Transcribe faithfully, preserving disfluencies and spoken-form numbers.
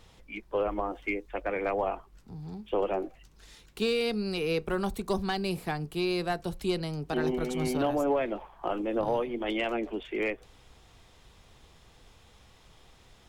y podamos así sacar el agua uh-huh. sobrante. ¿Qué eh, pronósticos manejan? ¿Qué datos tienen para las próximas horas? No muy buenos, al menos uh-huh. hoy y mañana inclusive.